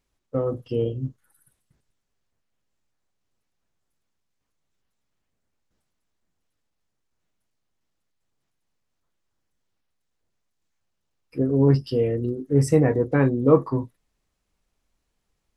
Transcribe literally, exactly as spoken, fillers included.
Ok. Qué- Uy, qué escenario tan loco.